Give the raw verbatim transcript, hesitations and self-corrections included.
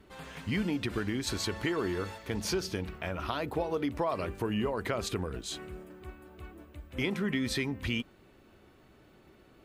You need to produce a superior, consistent, and high-quality product for your customers. Introducing P